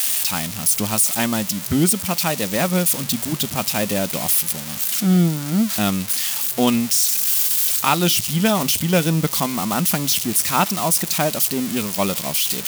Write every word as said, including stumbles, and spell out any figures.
Parteien hast. Du hast einmal die böse Partei der Werwölfe und die gute Partei der Dorfbewohner. Mhm. Ähm, und alle Spieler und Spielerinnen bekommen am Anfang des Spiels Karten ausgeteilt, auf denen ihre Rolle draufsteht.